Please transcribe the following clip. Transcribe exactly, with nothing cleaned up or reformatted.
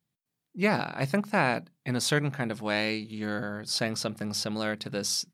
Yeah, I think that in a certain kind of way, you're saying something similar to this